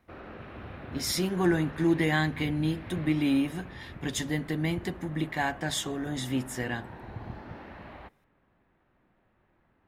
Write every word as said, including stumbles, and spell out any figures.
Il singolo include anche "Need to Believe", precedentemente pubblicata solo in Svizzera.